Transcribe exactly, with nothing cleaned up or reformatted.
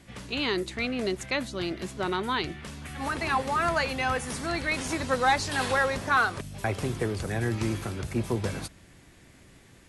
And training and scheduling is done online. And one thing I want to let you know is it's really great to see the progression of where we've come. I think there was an energy from the people that have